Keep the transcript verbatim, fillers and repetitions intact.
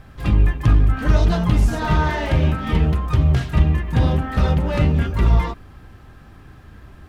Curled up beside you, won't come when you call.